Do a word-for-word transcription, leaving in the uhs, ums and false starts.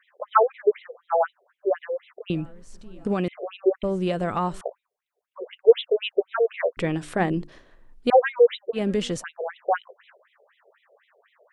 The one is the other off. And a friend. The ambitious.